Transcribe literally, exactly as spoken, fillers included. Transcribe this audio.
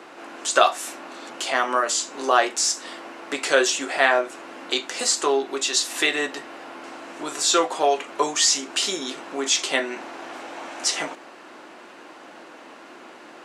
stuff, cameras, lights, because you have a pistol which is fitted with the so-called O C P, which can temp